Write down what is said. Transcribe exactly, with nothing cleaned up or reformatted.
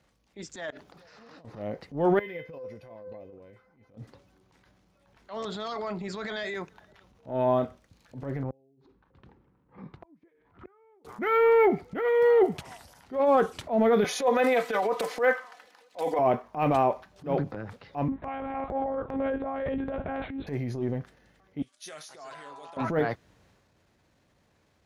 He's dead. Okay. We're raiding a pillager tower, by the way, Ethan. Oh, there's another one. He's looking at you. On. I'm breaking holes. Oh shit! No! No! God! Oh my God! There's so many up there. What the frick? Oh God! I'm out. Nope. I'm. I'm out. Or I'm gonna die into that ashes. Hey, he's leaving. He just got here. What the frick?